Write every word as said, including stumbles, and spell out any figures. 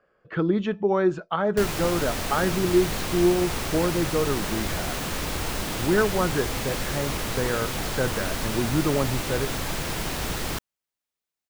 collegiate boys either go to Ivy League schools or they go to rehab. Where was it that Hank Bayer said that? And were you the one who said it?